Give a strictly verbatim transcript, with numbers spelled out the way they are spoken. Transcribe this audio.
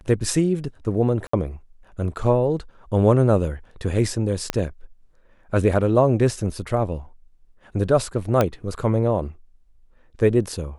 They perceived the woman coming, and called on one another to hasten their step, as they had a long distance to travel, and the dusk of night was coming on. They did so.